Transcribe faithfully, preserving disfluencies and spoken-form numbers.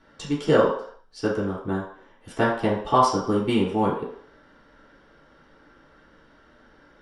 "To be killed," said the milkman, "if that can possibly be avoided."